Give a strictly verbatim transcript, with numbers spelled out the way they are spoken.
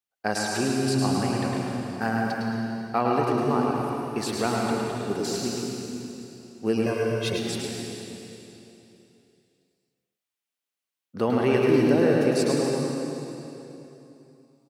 as dreams are made of, and our little life is rounded with a sleep. William Shakespeare. De red vidare tills de